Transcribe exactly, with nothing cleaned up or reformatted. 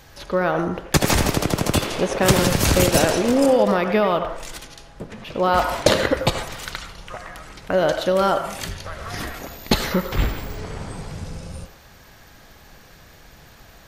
It's ground. Just kind of say that. Oh my god. Chill out. I thought, chill out.